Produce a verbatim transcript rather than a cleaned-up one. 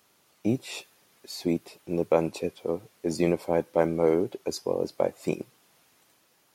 Each suite in the Bantetto is unified by mode as well as by theme.